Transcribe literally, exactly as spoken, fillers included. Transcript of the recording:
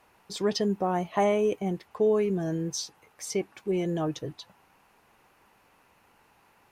All songs written by Hay and Kooymans except where noted.